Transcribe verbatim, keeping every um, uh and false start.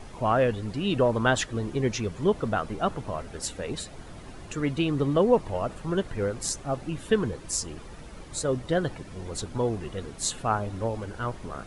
Required indeed all the masculine energy of look about the upper part of his face to redeem the lower part from an appearance of effeminacy, so delicately was it molded in its fine Norman outline.